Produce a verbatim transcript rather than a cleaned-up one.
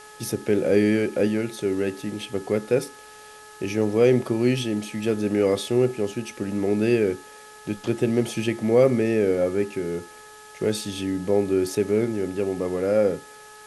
qui s'appelle I E L T S Writing, je sais pas quoi, test. Et je lui envoie, il me corrige et il me suggère des améliorations. Et puis ensuite, je peux lui demander euh, de traiter le même sujet que moi, mais euh, avec, euh, tu vois, si j'ai eu bande sept, il va me dire, bon bah voilà. euh,